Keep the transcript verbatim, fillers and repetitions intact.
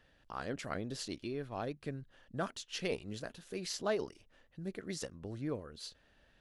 I am trying to see if I can not change that face slightly and make it resemble yours.